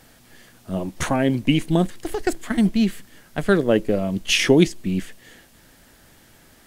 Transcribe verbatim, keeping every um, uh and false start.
Um, Prime Beef Month. What the fuck is Prime Beef? I've heard of like um, Choice Beef.